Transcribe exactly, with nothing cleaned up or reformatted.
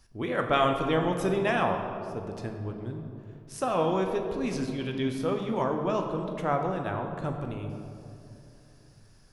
"We are bound for the Emerald City now," said the Tin Woodman. "So, if it pleases you to do so, you are welcome to travel in our company."